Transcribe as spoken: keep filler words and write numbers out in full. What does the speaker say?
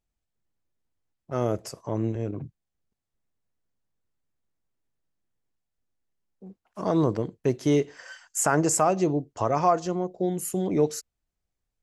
Evet, anlıyorum. Anladım. Peki sence sadece bu para harcama konusu mu yoksa